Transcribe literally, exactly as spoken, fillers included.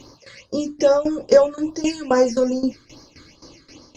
Então, eu não tenho mais Olimpíada.